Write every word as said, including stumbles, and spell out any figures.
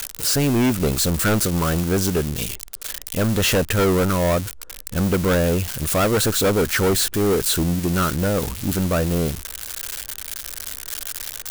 The same evening some friends of mine visited me. M. de Chateau Renaud, M. de Bray, and five or six other choice spirits whom you did not know, even by name.